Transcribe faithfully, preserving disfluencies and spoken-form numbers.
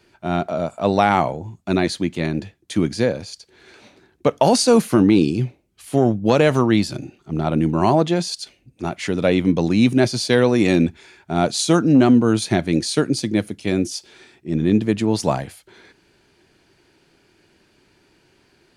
uh, uh, allow a nice weekend to exist. But also for me, for whatever reason, I'm not a numerologist, not sure that I even believe necessarily in uh, certain numbers having certain significance in an individual's life.